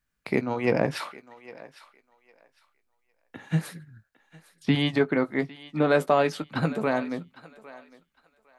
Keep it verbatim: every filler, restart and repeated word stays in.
que no hubiera eso. Sí, yo creo que no la estaba disfrutando realmente.